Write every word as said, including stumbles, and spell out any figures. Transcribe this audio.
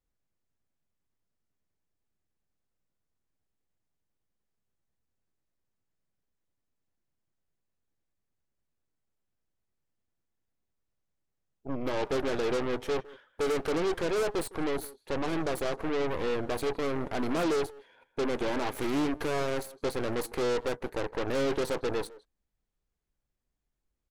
No, pues me alegro mucho. Pero en cambio mi carrera, pues como está más envasada como eh, en base con animales, pues nos llevan a fincas, pues tenemos que practicar con ellos, aprender